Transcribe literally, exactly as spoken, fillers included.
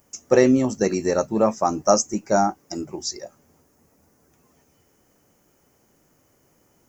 Premios de Literatura Fantástica en Rusia.